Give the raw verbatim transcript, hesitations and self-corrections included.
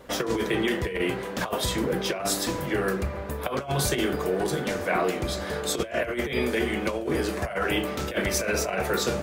within your day helps you adjust your, I would almost say your goals and your values, so that everything that you know is a priority can be set aside for a certain